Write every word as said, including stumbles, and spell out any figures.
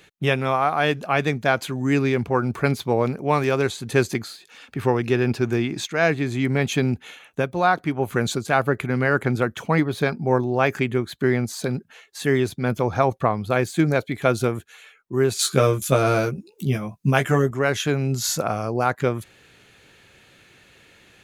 Yeah, no, I I think that's a really important principle. And one of the other statistics, before we get into the strategies, you mentioned that Black people, for instance, African Americans, are twenty percent more likely to experience serious mental health problems. I assume that's because of risk of, uh, you know, microaggressions, uh, lack of